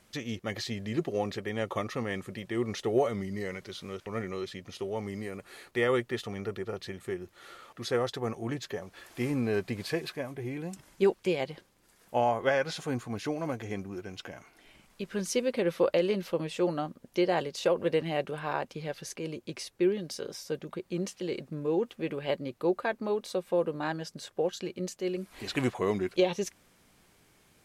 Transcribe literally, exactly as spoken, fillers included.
I, man kan sige lillebroren til den her Countryman, fordi det er jo den store af minierne, det er sådan noget underligt noget at sige, den store af minierne. Det er jo ikke desto mindre det, der er tilfældet. Du sagde også, det var en O L E D-skærm. Det er en uh, digital skærm, det hele, ikke? Jo, det er det. Og hvad er det så for informationer, man kan hente ud af den skærm? I princippet kan du få alle informationer. Det, der er lidt sjovt ved den her, at du har de her forskellige experiences, så du kan indstille et mode. Vil du have den i go-kart mode, så får du meget mere sådan en sportslig indstilling. Det skal vi prøve om lidt. Ja, det skal